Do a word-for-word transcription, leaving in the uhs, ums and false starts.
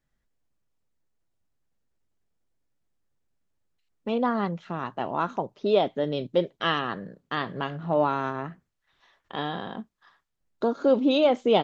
ไม่นานค่ะแต่ว่าของพี่อาจจะเน้นเป็นอ่านอ่านมังฮวาอ่าก็คือพี่อะเสียง